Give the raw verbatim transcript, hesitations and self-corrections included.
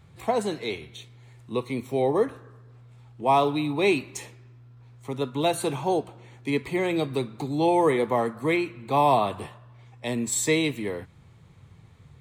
present age, looking forward, while we wait for the blessed hope, the appearing of the glory of our great God and Savior,